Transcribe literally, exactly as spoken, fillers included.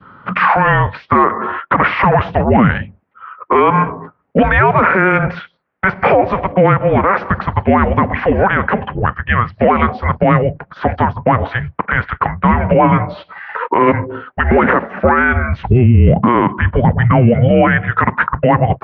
the truths that kind of show us the way. Um, on the other hand, there's parts of the Bible and aspects of the Bible that we feel really uncomfortable with. You know, there's violence in the Bible. Sometimes the Bible seems, appears to condone violence. Um, we might have friends or uh, people that we know online who kind of pick the Bible apart.